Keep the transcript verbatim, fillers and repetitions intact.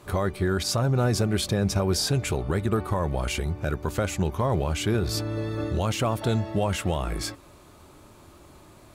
Car Care, Simon Eyes understands how essential regular car washing at a professional car wash is. Wash often, wash wise.